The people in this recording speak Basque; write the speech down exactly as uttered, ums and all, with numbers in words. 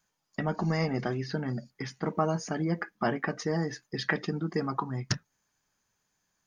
Emakumeen eta gizonen estropada sariak parekatzea eskatzen dute emakumeek.